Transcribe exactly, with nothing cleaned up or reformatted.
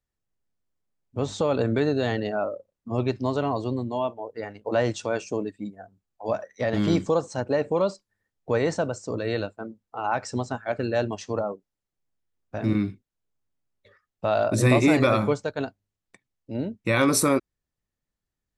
بص، هو الامبيدد يعني آه، من وجهة نظري انا اظن ان هو مو- يعني قليل شويه الشغل فيه. يعني هو يعني في امم. فرص، هتلاقي فرص كويسه بس قليله، فاهم؟ على عكس مثلا الحاجات اللي هي المشهوره قوي، فاهم؟ امم. فانت زي ايه اصلا بقى؟ الكورس ده كان. امم يعني مثلا